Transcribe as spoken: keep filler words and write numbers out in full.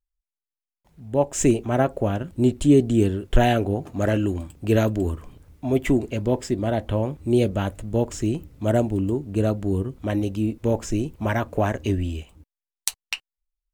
Boksi marakwar nitie dier triangle maralum gi rabuor. Mochung' e boksi maratong' nie bath boksi marambulu gi rabuor manigi boksi marakwar e wiye.